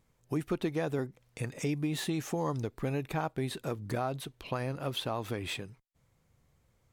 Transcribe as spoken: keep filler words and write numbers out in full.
We've put together in A B C form the printed copies of God's plan of salvation.